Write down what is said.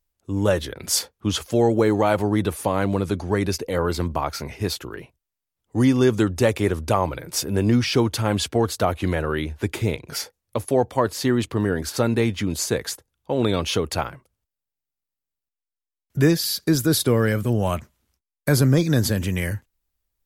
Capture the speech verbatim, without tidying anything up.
Legends, whose four-way rivalry defined one of the greatest eras in boxing history. Relive their decade of dominance in the new Showtime sports documentary, The Kings, a four-part series premiering Sunday, June sixth, only on Showtime. This is the story of the one. As a maintenance engineer,